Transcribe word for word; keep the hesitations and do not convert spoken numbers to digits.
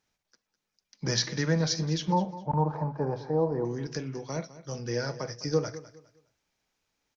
Describen asimismo un urgente deseo de huir del lugar donde ha aparecido la actriz.